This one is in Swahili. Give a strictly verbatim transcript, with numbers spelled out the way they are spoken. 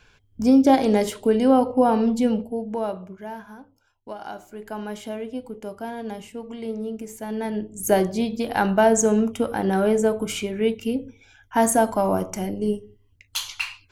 Jinja inachukuliwa kuwa mji mkubwa wa buraha wa Afrika Mashariki kutokana na shughuli nyingi sana za jiji ambazo mtu anaweza kushiriki hasa kwa watalii.